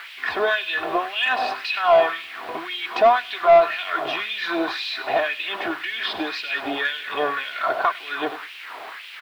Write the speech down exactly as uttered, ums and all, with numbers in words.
thread. And the last time we talked about how Jesus had introduced this idea in a couple of different